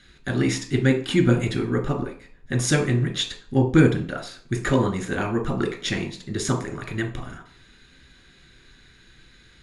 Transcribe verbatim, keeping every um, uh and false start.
At least it made Cuba into a republic, and so enriched or burdened us with colonies that our republic changed into something like an empire.